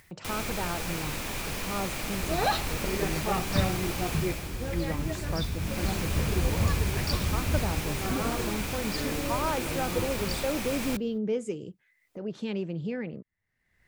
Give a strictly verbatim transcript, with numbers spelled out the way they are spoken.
I talk about, you know, the cause principle. You want to spark the I talk about this. It's so important to pause throughout the day. We're so busy being busy that we can't even hear anymore.